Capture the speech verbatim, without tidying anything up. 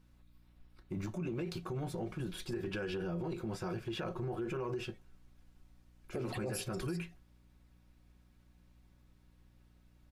Et du coup, les mecs, ils commencent, en plus de tout ce qu'ils avaient déjà à gérer avant, ils commencent à réfléchir à comment réduire leurs déchets. Tu vois, genre, quand ils achètent un truc,